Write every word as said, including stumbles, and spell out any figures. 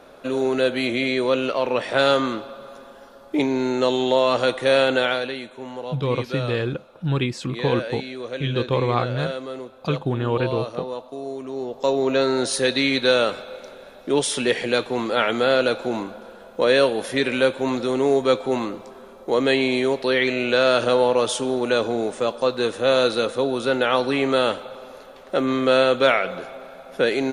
به والأرحام إن الله كان عليكم رقيبا. Dorothy Dale morì sul colpo, il dottor Wagner alcune ore dopo. وقولوا قولا سديدا يصلح لكم أعمالكم ويغفر لكم ذنوبكم ومن يطع الله ورسوله فقد فاز فوزا عظيما. أما بعد فإن